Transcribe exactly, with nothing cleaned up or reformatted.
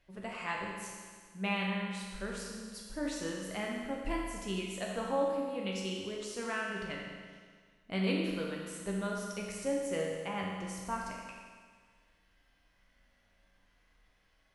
over the habits, manners, persons, purses, and propensities of the whole community which surrounded him, an influence the most extensive and despotic.